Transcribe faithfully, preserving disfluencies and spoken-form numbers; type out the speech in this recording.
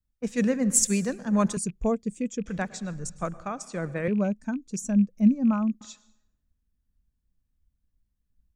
If you live in Sweden and want to support the future production of this podcast, you are very welcome to send any amount